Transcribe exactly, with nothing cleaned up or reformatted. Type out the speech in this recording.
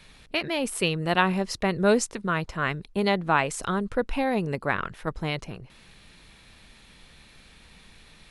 It may seem that I have spent most of my time in advice on preparing the ground for planting.